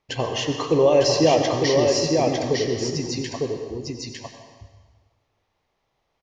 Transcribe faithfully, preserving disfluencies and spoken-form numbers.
场是克罗埃西亚城市斯普利特的国际机场。